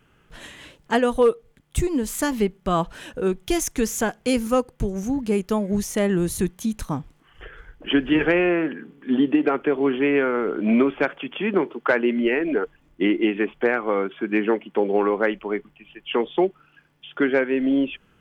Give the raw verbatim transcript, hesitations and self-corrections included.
Alors, euh, tu ne savais pas. Euh, qu'est-ce que ça évoque pour vous, Gaëtan Roussel, ce titre ? Je dirais l'idée d'interroger euh, nos certitudes, en tout cas les miennes, et, et j'espère euh, ceux des gens qui tendront l'oreille pour écouter cette chanson. Ce que j'avais mis